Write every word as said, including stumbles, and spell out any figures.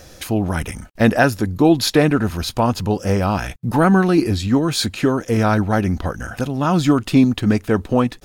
writing. And as the gold standard of responsible A I, Grammarly is your secure A I writing partner that allows your team to make their point